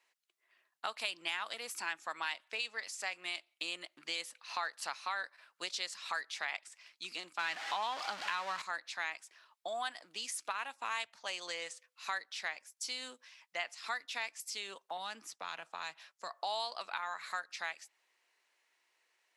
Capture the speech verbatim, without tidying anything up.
Okay, now it is time for my favorite segment in this Heart to Heart, which is Heart Tracks. You can find all of our Heart Tracks on the Spotify playlist Heart Tracks two. That's Heart Tracks two on Spotify for all of our Heart Tracks.